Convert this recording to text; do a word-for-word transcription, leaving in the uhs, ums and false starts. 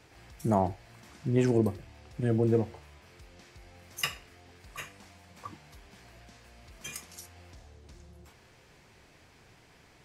No, nici vorba. Nu e bun deloc.